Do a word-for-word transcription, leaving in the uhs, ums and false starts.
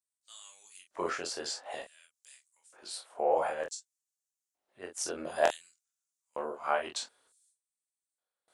He pushes his hair back of his forehead. It's a man, alright.